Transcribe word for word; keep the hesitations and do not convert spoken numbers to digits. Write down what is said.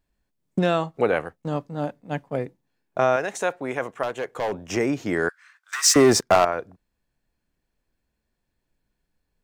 No. Whatever. Nope, not, not quite. Uh, next up, we have a project called J here. This is... Uh,